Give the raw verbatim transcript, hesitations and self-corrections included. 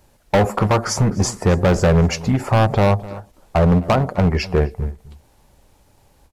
Aufgewachsen ist er bei seinem Stiefvater, einem Bankangestellten.